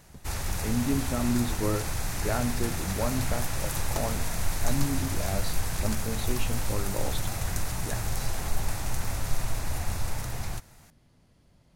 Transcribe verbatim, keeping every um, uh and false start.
Indian families were granted one peck of corn annually as compensation for lost lands.